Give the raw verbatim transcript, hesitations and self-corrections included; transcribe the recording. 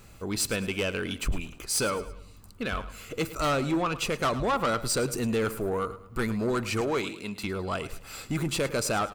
or we spend together each week. So, you know, if uh, you want to check out more of our episodes and therefore bring more joy into your life, you can check us out